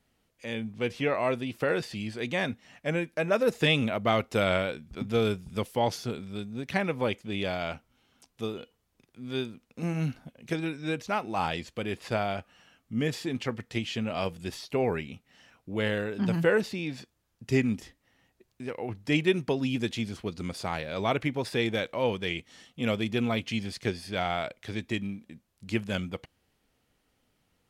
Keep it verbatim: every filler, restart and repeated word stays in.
And but here are the Pharisees again. And a, another thing about uh, the the false, the, the kind of like the uh, the the because mm, it's not lies, but it's a misinterpretation of the story, where mm-hmm. the Pharisees didn't. They didn't believe that Jesus was the Messiah. A lot of people say that, oh, they, you know, they didn't like Jesus because uh, because it didn't give them the